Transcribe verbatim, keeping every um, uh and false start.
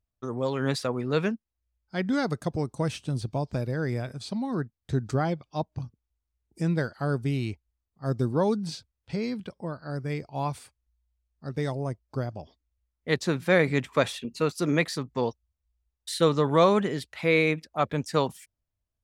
the wilderness that we live in. I do have a couple of questions about that area. If someone were to drive up in their R V, are the roads paved or are they off? Are they all like gravel? It's a very good question. So it's a mix of both. So the road is paved up until